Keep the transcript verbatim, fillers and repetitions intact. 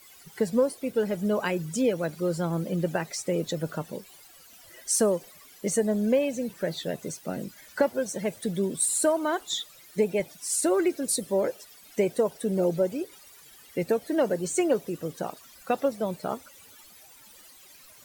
because most people have no idea what goes on in the backstage of a couple. So it's an amazing pressure at this point. Couples have to do so much. They get so little support. They talk to nobody. They talk to nobody. Single people talk. Couples don't talk.